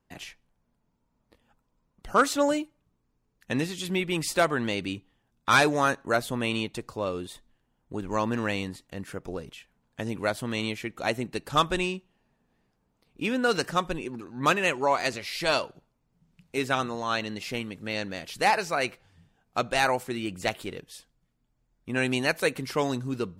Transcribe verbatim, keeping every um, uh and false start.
match. Personally, and this is just me being stubborn maybe, I want WrestleMania to close with Roman Reigns and Triple H. I think WrestleMania should, I think the company, even though the company, Monday Night Raw as a show is on the line in the Shane McMahon match, that is like a battle for the executives. You know what I mean? That's like controlling who the